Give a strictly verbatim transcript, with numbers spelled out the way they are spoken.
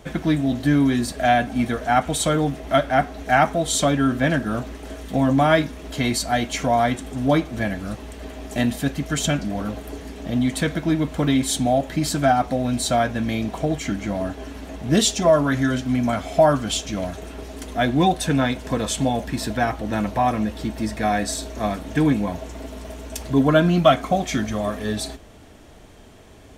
Typically we'll do is add either apple cider, uh, apple cider vinegar, or in my case I tried white vinegar and fifty percent water, and you typically would put a small piece of apple inside the main culture jar. This jar right here is going to be my harvest jar. I will tonight put a small piece of apple down the bottom to keep these guys uh, doing well. But what I mean by culture jar is